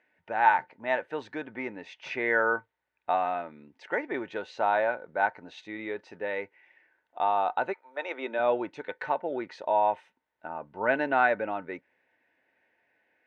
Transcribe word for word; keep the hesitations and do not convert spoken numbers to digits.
back. Man, it feels good to be in this chair. Um, it's great to be with Josiah back in the studio today. Uh, I think many of you know we took a couple weeks off. Uh, Bren and I have been on vacation.